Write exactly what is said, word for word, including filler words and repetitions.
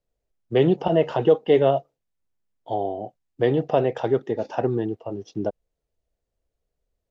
메뉴판의 가격대가, 어, 메뉴판의 가격대가 다른 메뉴판을 준다.